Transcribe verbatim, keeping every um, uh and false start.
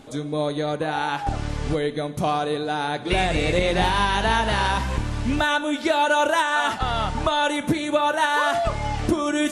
모여라 We're gon' party like 라리리라라라 마음을 열어라 머리 피워라 불을